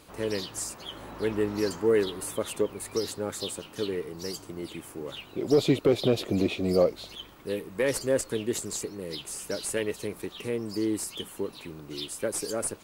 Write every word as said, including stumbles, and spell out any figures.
Tennant's Windermere Buoy that was first up in Scottish National Certificate in nineteen eighty-four. Yeah, what's his best nest condition he likes? The best nest condition is sitting eggs. That's anything from ten days to fourteen days. That's, that's a